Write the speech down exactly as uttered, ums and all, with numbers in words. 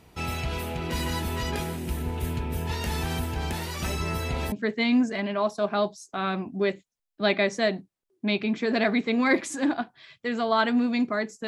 For things, and it also helps um, with, like I said, making sure that everything works. There's a lot of moving parts to